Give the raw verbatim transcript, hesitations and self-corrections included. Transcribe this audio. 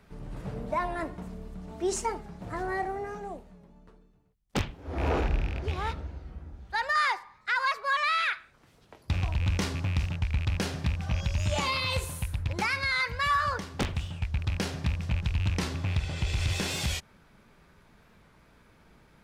Undangan pisang ala Ronaldo. Ya, Tuan Bos, awas bola. Yes, undangan maut.